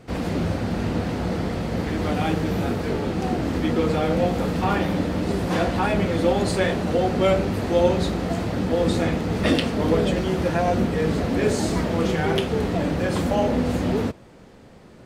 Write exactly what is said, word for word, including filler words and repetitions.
But I do not do it because I want the timing. That timing is all same. Open, close, all same. But what you need to have is this push out and this forward.